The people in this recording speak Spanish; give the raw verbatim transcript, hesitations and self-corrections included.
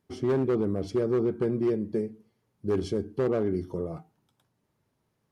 siendo demasiado dependiente del sector agrícola.